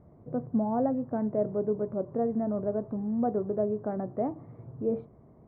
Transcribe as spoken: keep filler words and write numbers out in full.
ಸ್ವಲ್ಪ ಸ್ಮಾಲ್ ಆಗಿ ಕಾಣ್ತಾ ಇರ್ಬೋದು, ಬಟ್ ಹತ್ತಿರದಿಂದ ನೋಡಿದಾಗ ತುಂಬ ದೊಡ್ಡದಾಗಿ ಕಾಣುತ್ತೆ. ಎಷ್ಟು